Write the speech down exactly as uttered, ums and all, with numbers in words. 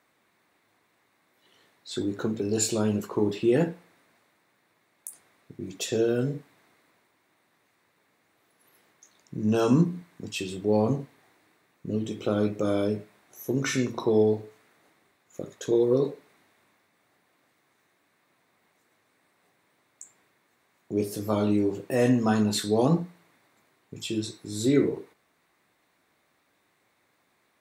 So we come to this line of code here, return num, which is one, multiplied by function call factorial with the value of n minus one, which is zero.